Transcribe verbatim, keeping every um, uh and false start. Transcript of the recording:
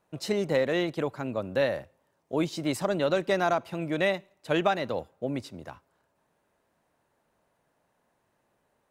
칠 대를 기록한 건데 오이시디 서른여덟 개 나라 평균의 절반에도 못 미칩니다.